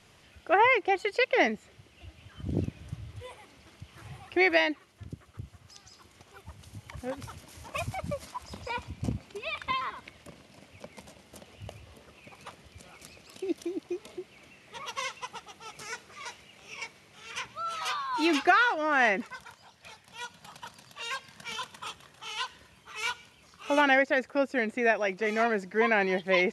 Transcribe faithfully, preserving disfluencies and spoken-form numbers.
Go ahead, catch the chickens. Come here, Ben. Oops. You got one. Hold on, I wish I was closer and see that like ginormous grin on your face.